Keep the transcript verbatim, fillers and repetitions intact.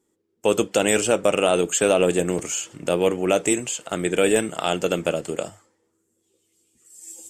Pot obtenir-se per reducció d'halogenurs de bor volàtils amb hidrogen a alta temperatura.